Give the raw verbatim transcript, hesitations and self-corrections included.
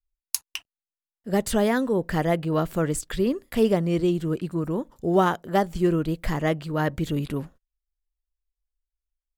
Gatriangle ka rangi wa forest green kaiganĩrĩirwo igũrũ wa gathiũrũrĩ ka rangi wa mbirũirũ.